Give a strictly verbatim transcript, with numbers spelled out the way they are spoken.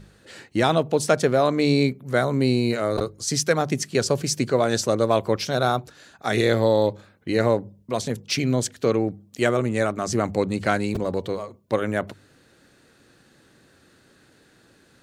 Jano v podstate veľmi, veľmi systematicky a sofistikovane sledoval Kočnera a jeho, jeho vlastne činnosť, ktorú ja veľmi nerad nazývam podnikaním, lebo to pre mňa